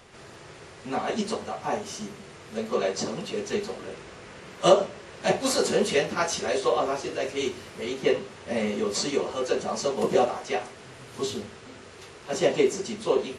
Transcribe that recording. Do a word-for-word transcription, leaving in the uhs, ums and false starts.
哪一种的爱心能够来成全这种人？而哎，不是成全他起来说啊，他现在可以每一天哎有吃有喝，正常生活，不要打架，不是。他现在可以自己做一